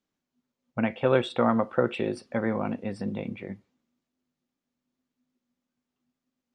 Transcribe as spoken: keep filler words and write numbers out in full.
When a killer storm approaches, everyone is in danger.